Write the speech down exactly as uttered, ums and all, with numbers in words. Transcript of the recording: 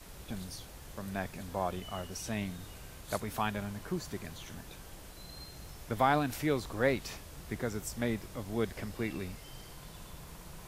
from neck and body are the same that we find in an acoustic instrument. The violin feels great because it's made of wood completely.